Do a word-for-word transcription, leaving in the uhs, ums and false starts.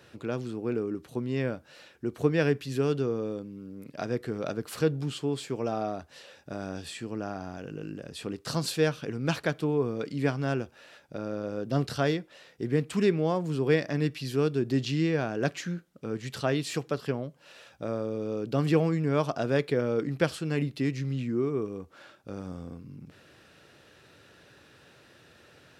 Donc là, vous aurez le, le, premier, le premier épisode euh, avec, euh, avec Fred Bousseau sur, la, euh, sur, la, la, la, sur les transferts et le mercato euh, hivernal euh, dans le trail. Et bien, tous les mois, vous aurez un épisode dédié à l'actu euh, du trail sur Patreon, euh, d'environ une heure, avec euh, une personnalité du milieu. Euh, euh,